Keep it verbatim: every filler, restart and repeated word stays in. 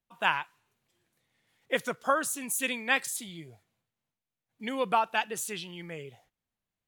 that if the person sitting next to you knew about that decision you made?